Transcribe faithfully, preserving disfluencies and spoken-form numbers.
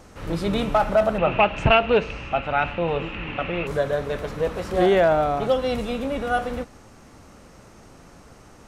V C D empat berapa nih Bang? empat seratus. empat seratus. Hmm. Tapi udah ada grepes-grepesnya. Iya. Ini kalau kayak gini-gini diterapin juga.